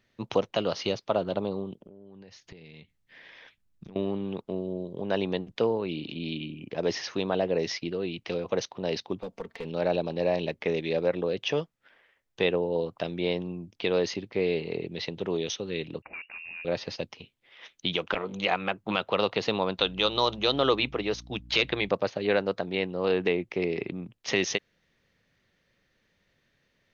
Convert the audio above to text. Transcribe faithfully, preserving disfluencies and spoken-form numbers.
en puerta lo hacías para darme un, un este, un, un, un alimento y, y a veces fui mal agradecido y te ofrezco una disculpa porque no era la manera en la que debía haberlo hecho, pero también quiero decir que me siento orgulloso de lo que gracias a ti. Y yo creo, ya me, ac- me acuerdo que ese momento, yo no, yo no lo vi, pero yo escuché que mi papá estaba llorando también, ¿no? De que se, se